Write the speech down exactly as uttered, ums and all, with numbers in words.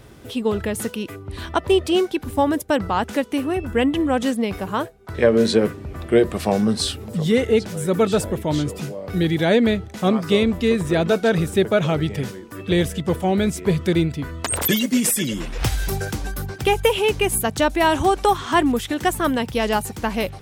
ही गोल कर सकी। अपनी टीम की परफॉर्मेंस पर बात करते हुए ब्रेंडन रॉजर्स ने कहा, ये एक जबरदस्त परफॉर्मेंस थी। मेरी राय में हम गेम के ज्यादातर हिस्से पर हावी थे। प्लेयर्स की परफॉर्मेंस बेहतरीन थी। बीबीसी कहते हैं कि सच्चा प्यार हो तो हर मुश्किल का सामना किया जा सकता है।